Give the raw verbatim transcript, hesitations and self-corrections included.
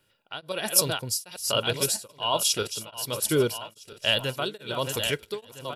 Bare et sånt konsept som jeg har lyst til å avslutte med, som jeg tror eh, det er veldig relevant for krypto. Nå